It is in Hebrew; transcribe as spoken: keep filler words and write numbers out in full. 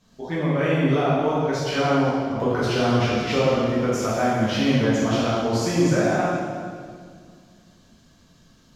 ברוכים הבאים לפודקאסט שלנו, הפודקאסט שלנו של תקשורת אמיתית בהצלחה עם נשים. בעצם מה שאנחנו עושים זה